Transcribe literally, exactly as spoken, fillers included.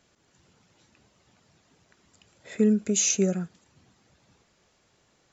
фильм пещера